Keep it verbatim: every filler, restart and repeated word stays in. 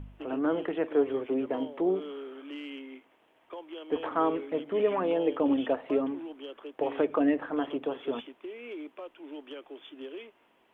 le même que j'ai fait aujourd'hui dans tous les trams et tous les moyens de communication pour faire connaître ma situation.